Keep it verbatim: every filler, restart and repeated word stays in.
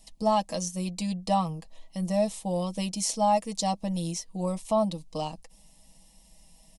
black as they do dung, and therefore they dislike the Japanese who are fond of black.